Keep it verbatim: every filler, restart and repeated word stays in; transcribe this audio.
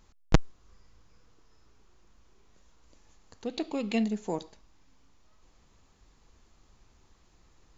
кто такой генри форд